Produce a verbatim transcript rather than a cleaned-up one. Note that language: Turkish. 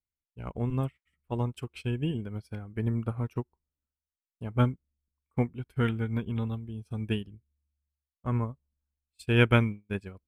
Ya onlar falan çok şey değildi mesela. Benim daha çok, ya ben komplo teorilerine inanan bir insan değilim. Ama şeye ben de cevap